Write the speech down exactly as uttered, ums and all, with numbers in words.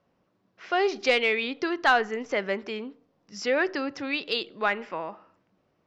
first January two thousand seventeen zero two three eight one four